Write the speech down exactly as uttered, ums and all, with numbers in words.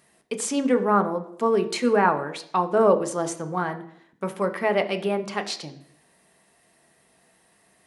It seemed to Ronald fully two hours, although it was less than one, before Kreta again touched him.